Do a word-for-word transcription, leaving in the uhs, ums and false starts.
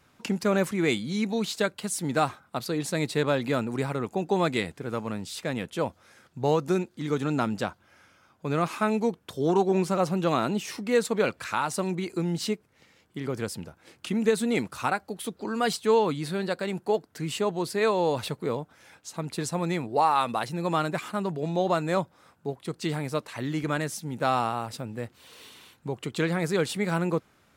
김태원의 프리웨이 이 부 시작했습니다. 앞서 일상의 재발견, 우리 하루를 꼼꼼하게 들여다보는 시간이었죠. 뭐든 읽어주는 남자. 오늘은 한국도로공사가 선정한 휴게소별 가성비 음식 읽어드렸습니다. 김대수님, 가락국수 꿀맛이죠. 이소연 작가님 꼭 드셔보세요 하셨고요. 삼칠삼오님, 와 맛있는 거 많은데 하나도 못 먹어봤네요. 목적지 향해서 달리기만 했습니다 하셨는데, 목적지를 향해서 열심히 가는 것